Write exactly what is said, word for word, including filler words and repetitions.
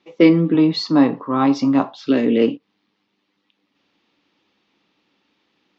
thin blue smoke rising up slowly.